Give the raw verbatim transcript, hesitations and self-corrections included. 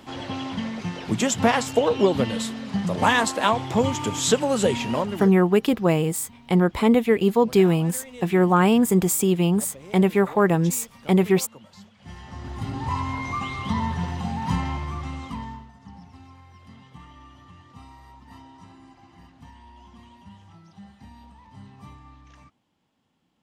We just passed Fort Wilderness, the last outpost of civilization on the... From your wicked ways, and repent of your evil doings, of your lyings and deceivings, and of your whoredoms, and of your...